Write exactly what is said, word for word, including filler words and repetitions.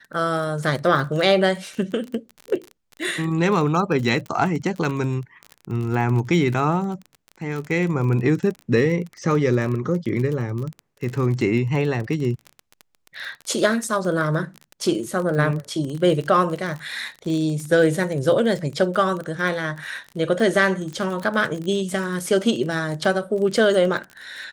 Ờ, giải tỏa cùng em đây. Ừ, nếu mà nói về giải tỏa thì chắc là mình ừ, làm một cái gì đó theo cái mà mình yêu thích để sau giờ làm mình có chuyện để làm á. Thì thường chị hay làm cái gì? Chị á, sau giờ làm á, chị sau giờ làm Ừ. chỉ về với con, với cả thì thời gian rảnh rỗi là phải trông con, và thứ hai là nếu có thời gian thì cho các bạn ấy đi ra siêu thị và cho ra khu vui chơi thôi em ạ.